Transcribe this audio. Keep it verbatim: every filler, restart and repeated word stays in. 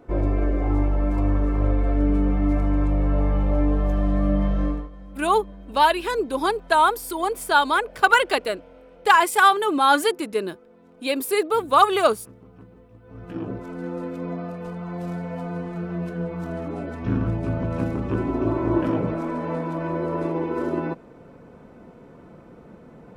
برو واریہن دۄہن تام سون سامان خبر کتین تہٕ اسہ آو نہٕ معاوضہٕ تہ دنہٕ ییٚمہ سۭتۍ بہٕ وولیوس۔